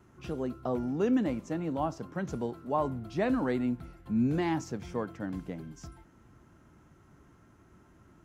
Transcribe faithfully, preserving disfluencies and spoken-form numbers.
Actually eliminates any loss of principal while generating massive short-term gains.